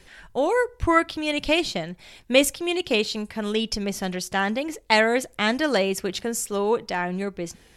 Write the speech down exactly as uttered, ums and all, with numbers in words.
Or poor communication. Miscommunication can lead to misunderstandings, errors, and delays which can slow down your business.